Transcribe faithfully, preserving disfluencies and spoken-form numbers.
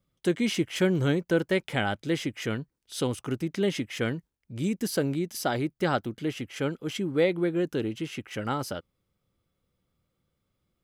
तकी शिक्षण न्हय तर तें खेळांतलें शिक्षण, संस्कृतींतलें शिक्षण, गीत संगीत साहित्य हातूंतलें शिक्षण अशीं वेगवेगळे तरेचीं शिक्षणां आसात.